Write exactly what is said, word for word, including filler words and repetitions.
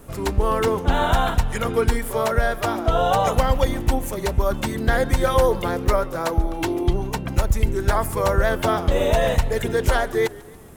Tomorrow, ah. you don't go live forever. Oh. The one way you cook for your body, now be your own, my brother. Oh. Nothing will last forever. Hey. Make you try to